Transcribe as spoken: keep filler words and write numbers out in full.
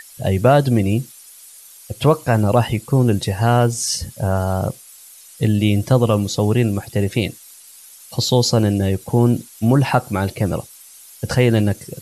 ايباد ميني اتوقع انه راح يكون الجهاز آه اللي ينتظر المصورين المحترفين، خصوصا انه يكون ملحق مع الكاميرا. تخيل انك